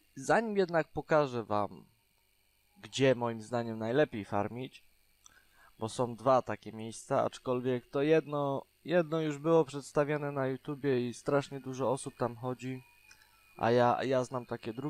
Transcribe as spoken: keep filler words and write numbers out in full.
Zanim jednak pokażę wam, gdzie moim zdaniem najlepiej farmić, bo są dwa takie miejsca, aczkolwiek to jedno, jedno już było przedstawiane na YouTubie i strasznie dużo osób tam chodzi, a ja, ja znam takie drugie.